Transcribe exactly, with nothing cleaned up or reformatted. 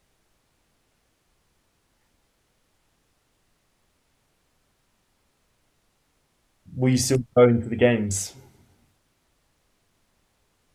Will you still go into the games?